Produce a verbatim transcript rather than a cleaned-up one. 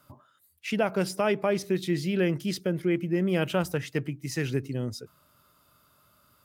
și dacă stai paisprezece zile închis pentru epidemia aceasta și te plictisești de tine însă.